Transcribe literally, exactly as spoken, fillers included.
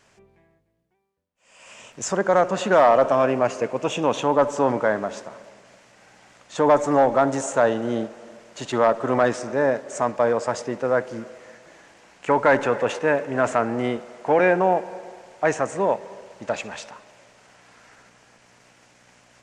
それから年が改まりまして、今年の正月を迎えました。正月の元日祭に父は車椅子で参拝をさせていただき、教会長として皆さんに恒例の挨拶をいたしました。